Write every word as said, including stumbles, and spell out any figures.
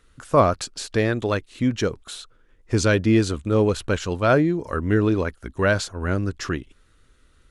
thoughts stand like huge oaks. His ideas of no especial value are merely like the grass around the tree.